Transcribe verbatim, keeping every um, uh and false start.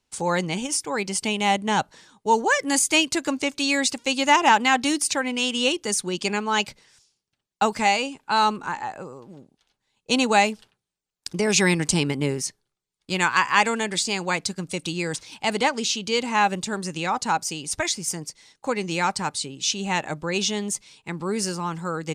for, and the, his story just ain't adding up. Well, what in the state took him fifty years to figure that out? Now, dude's turning eighty-eight this week, and I'm like, okay. Um. I, anyway, there's your entertainment news. You know, I, I don't understand why it took him fifty years. Evidently, she did have, in terms of the autopsy, especially since, according to the autopsy, she had abrasions and bruises on her that